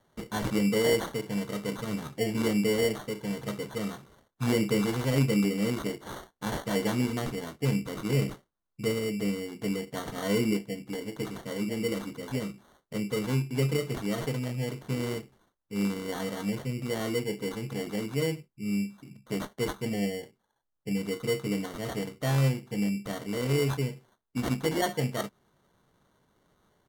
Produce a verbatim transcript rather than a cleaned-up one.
haciendo esto con otra persona, o viendo esto con otra persona. Y entonces es ahí donde uno dice, hasta ella misma se da cuenta, ¿sí es? De, de, de lo pasado y de complejo que se está viviendo la situación. Entonces yo creo que sí va a ser mejor que eh, hagamos un diálogo pues entre ella y yo, y pues, pues que me, que me, yo creo que lo más acertado, comentarle eso, y sí quería contar